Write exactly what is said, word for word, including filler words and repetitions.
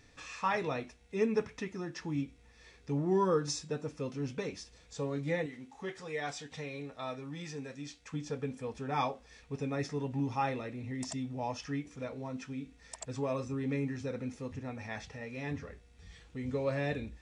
highlight in the particular tweet the words that the filter is based. So again, you can quickly ascertain uh, the reason that these tweets have been filtered out with a nice little blue highlighting. Here you see Wall Street for that one tweet, as well as the remainders that have been filtered on the hashtag Android. We can go ahead and